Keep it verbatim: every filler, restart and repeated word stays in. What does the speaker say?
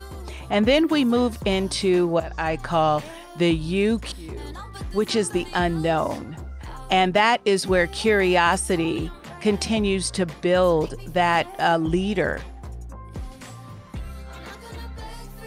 And then we move into what I call the U Q, which is the unknown. And that is where curiosity continues to build that uh, leader